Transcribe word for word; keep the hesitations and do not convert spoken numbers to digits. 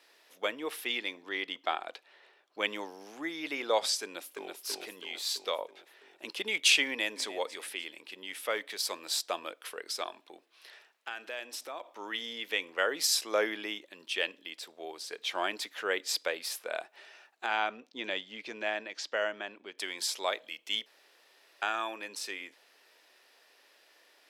When you're feeling really bad, when you're really lost in the thoughts, can you stop? And can you tune into what you're feeling? Can you focus on the stomach, for example? And then start breathing very slowly and gently towards it, trying to create space there. Um, you know, you can then experiment with doing slightly deep down into